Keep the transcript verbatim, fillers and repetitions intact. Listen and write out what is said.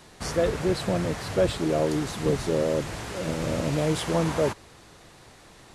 This one especially always was a, a nice one, but